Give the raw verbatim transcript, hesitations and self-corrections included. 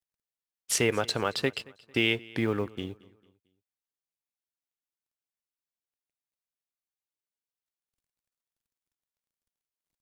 C. Mathematik, D. Biologie.